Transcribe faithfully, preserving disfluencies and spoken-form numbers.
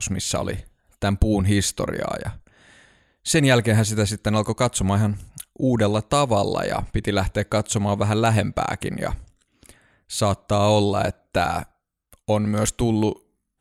missä oli tämän puun historiaa. Ja sen jälkeen hän sitä sitten alkoi katsomaan ihan uudella tavalla ja piti lähteä katsomaan vähän lähempääkin. Ja saattaa olla, että on myös tullut